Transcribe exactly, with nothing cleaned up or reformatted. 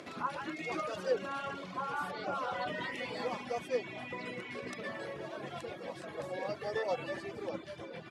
Café.